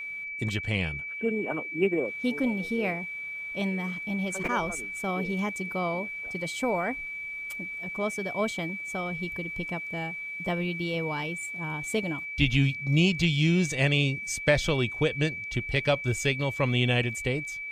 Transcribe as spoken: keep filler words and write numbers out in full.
in Japan. He couldn't hear in the in his house, so he had to go to the shore, uh, close to the ocean, so he could pick up the W D A Y's uh, signal. Did you need to use any special equipment to pick up the signal from the United States?